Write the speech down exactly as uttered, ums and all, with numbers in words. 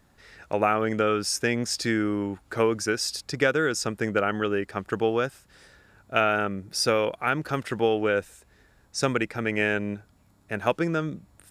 Allowing those things to coexist together is something that I'm really comfortable with. Um, so I'm comfortable with somebody coming in and helping them